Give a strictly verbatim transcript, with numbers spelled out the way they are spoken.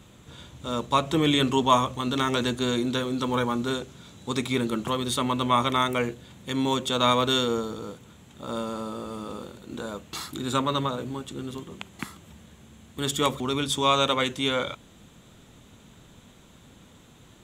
பத்து மில்லியன் ரூபாய் வந்து நாங்கள் இதுக்கு இந்த இந்த முறை வந்து ஒதுக்கி இருக்கின்றோம். இது சம்பந்தமாக நாங்கள் எம்ஓஹெச் அதாவது இந்த இது சம்பந்தமாக எம்ஓஹெச்சுக்கு என்ன சொல்கிறது மினிஸ்ட்ரி ஆஃப் உடவில் சுகாதார வைத்திய